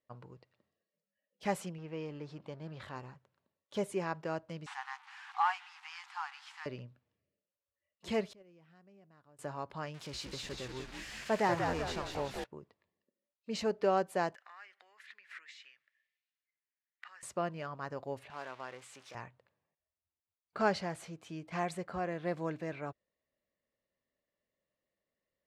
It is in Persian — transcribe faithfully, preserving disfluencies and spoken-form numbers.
بود. کسی میوه لهیده نمیخرد. کسی هم داد نمیزند آی میوه تاریک داریم. کرکره همه مغازه ها پایین کشیده شده بود و درهایشان قفل بود. میشد داد زد آی قفل میفروشیم. پاسبانی آمد و قفل ها را وارسی کرد. کاش از هیتی طرز کار رولور را